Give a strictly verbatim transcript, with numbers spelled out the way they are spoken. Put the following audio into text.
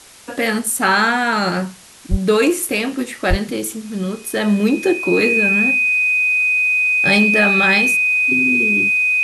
Pensar dois tempos de quarenta e cinco minutos é muita coisa, né? Ainda mais que